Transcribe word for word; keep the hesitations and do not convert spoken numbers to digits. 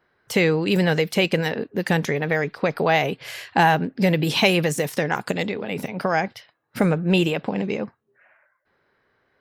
to, even though they've taken the, the country in a very quick way, um, going to behave as if they're not going to do anything, correct? From a media point of view.